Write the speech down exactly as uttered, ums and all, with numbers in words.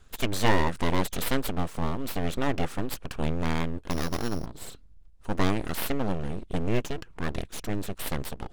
It's observed that as to sensible forms there is no difference between man and other animals, for they are similarly immuted by the extrinsic sensible.